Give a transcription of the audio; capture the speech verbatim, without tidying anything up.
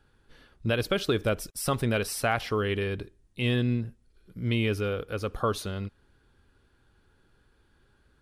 That especially if that's something that is saturated in me as a as a person.